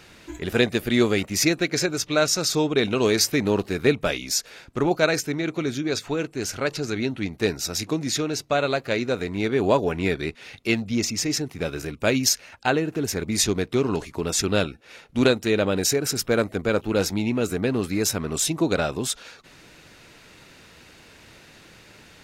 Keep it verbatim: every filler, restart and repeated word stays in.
El Frente Frío veintisiete, que se desplaza sobre el noroeste y norte del país, provocará este miércoles lluvias fuertes, rachas de viento intensas y condiciones para la caída de nieve o aguanieve en dieciséis entidades del país, alerta el Servicio Meteorológico Nacional. Durante el amanecer se esperan temperaturas mínimas de menos diez a menos cinco grados,